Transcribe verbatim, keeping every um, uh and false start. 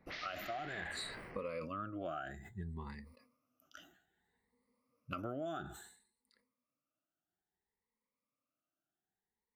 I thought it, but I learned why in mind. Number one,